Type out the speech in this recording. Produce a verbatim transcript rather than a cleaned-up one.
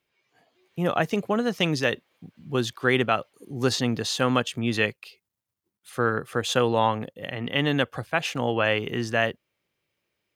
You know, I think one of the things that was great about listening to so much music for for so long and and in a professional way is that